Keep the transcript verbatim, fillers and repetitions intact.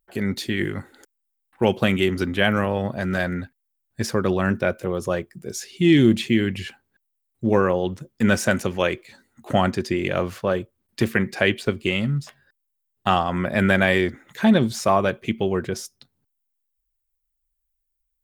into role-playing games in general, and then I sort of learned that there was like this huge, huge world in the sense of like quantity of like different types of games. Um, and then I kind of saw that people were just